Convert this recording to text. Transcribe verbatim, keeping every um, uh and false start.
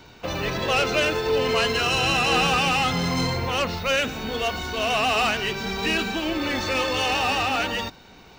И к блаженству маня, блаженству лапсани, безумных желаний.